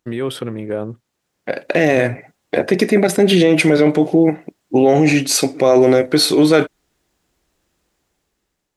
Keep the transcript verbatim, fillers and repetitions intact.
mil, se eu não me engano. É, até que tem bastante gente, mas é um pouco longe de São Paulo, né? Pessoas, os